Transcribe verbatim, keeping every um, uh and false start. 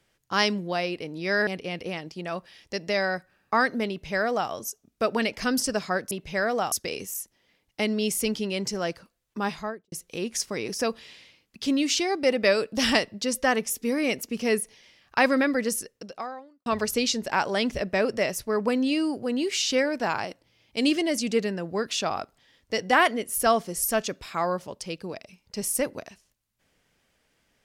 I'm white and you're and, and, and, you know, that there aren't many parallels. But when it comes to the heart parallel space and me sinking into like, my heart just aches for you. So can you share a bit about that, just that experience? Because I remember just our own conversations at length about this, where when you, when you share that, and even as you did in the workshop, that that in itself is such a powerful takeaway to sit with.